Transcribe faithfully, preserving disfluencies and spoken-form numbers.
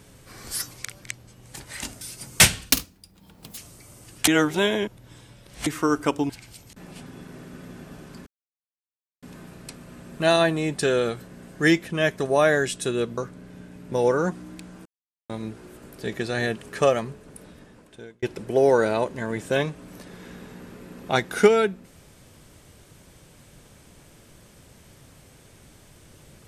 You know what I'm saying? For a couple. Now I need to reconnect the wires to the motor, um, because I had cut them to get the blower out and everything. I could